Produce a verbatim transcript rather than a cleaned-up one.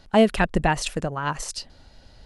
I have kept the best for the last.